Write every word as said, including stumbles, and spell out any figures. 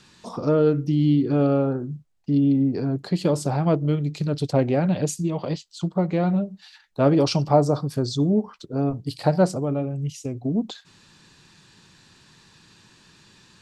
äh, die, äh, die äh, Küche aus der Heimat mögen die Kinder total gerne, essen die auch echt super gerne. Da habe ich auch schon ein paar Sachen versucht. Äh, ich kann das aber leider nicht sehr gut.